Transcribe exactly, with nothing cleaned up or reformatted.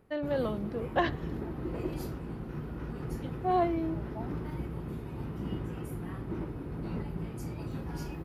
El melón, tú. Ay.